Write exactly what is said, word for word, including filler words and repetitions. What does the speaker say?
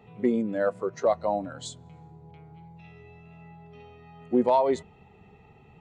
being there for truck owners. We've always